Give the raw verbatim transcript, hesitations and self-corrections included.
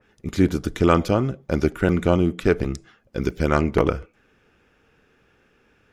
included the Kelantan and the Terengganu keping and the Penang dollar.